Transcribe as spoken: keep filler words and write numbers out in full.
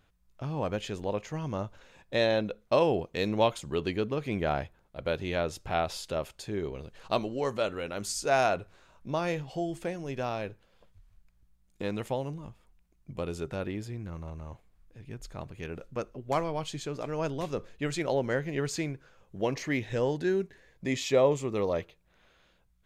Oh, I bet she has a lot of trauma. And, oh, in walks really good-looking guy. I bet he has past stuff, too. And like, I'm a war veteran. I'm sad. My whole family died. And they're falling in love. But is it that easy? No, no, no. It gets complicated. But why do I watch these shows? I don't know why I love them. You ever seen All American? You ever seen One Tree Hill, dude? These shows where they're like,